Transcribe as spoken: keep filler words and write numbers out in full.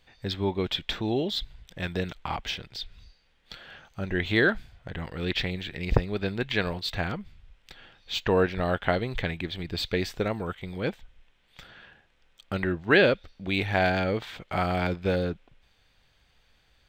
is we'll go to Tools and then Options. Under here, I don't really change anything within the Generals tab. Storage and Archiving kind of gives me the space that I'm working with. Under R I P, we have uh, the